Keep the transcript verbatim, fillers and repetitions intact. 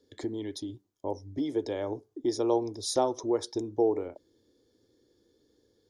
The community of Beaverdale is along the southwestern border.